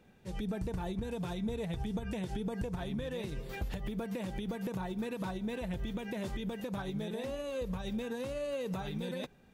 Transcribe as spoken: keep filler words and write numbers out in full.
Happy birthday भाई मेरे, भाई मेरे, हैप्पी बर्थडे, हैप्पी बर्थडे भाई मेरे, हैप्पी बर्थडे, हैप्पी बर्थडे भाई मेरे, भाई मेरे, हैप्पी बर्थडे, हैप्पी बर्थडे भाई मेरे, भाई मेरे, भाई मेरे।